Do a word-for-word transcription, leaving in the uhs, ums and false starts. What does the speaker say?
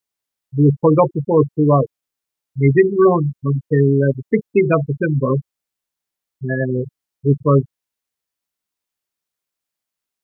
He was pulled up before two hours. He didn't run until uh, the sixteenth of December, uh, which was